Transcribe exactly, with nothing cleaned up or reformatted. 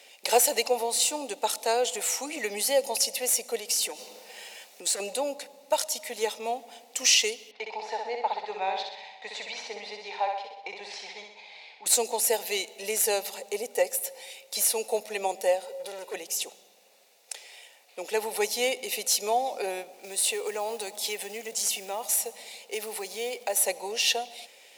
Grâce à des conventions de partage, de fouilles, le musée a constitué ses collections. Nous sommes donc particulièrement touchés et concernés par les dommages que subissent les musées d'Irak et de Syrie, où sont conservées les œuvres et les textes qui sont complémentaires de nos collections. Donc là, vous voyez effectivement euh, M. Hollande qui est venu le dix-huit mars, et vous voyez à sa gauche